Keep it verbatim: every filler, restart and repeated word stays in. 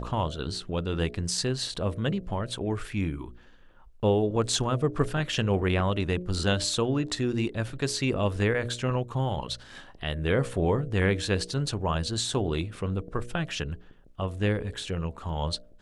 causes, whether they consist of many parts or few, or whatsoever perfection or reality they possess solely to the efficacy of their external cause, and therefore their existence arises solely from the perfection of their external cause,